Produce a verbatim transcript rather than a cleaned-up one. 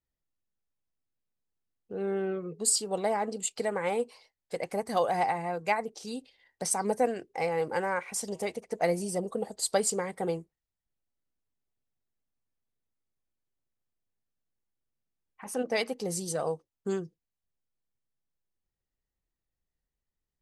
أمم، بصي والله عندي مشكله معاه في الاكلات. هو- ه- هرجع لك ليه. بس عامه يعني انا حاسه ان طريقتك تبقى لذيذه، ممكن نحط سبايسي معاها كمان. حاسه ان طريقتك لذيذه اه. أمم.